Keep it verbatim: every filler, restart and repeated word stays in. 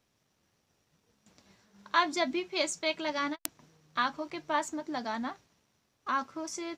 आप जब भी फेस पैक लगाना आँखों के पास मत लगाना, आँखों से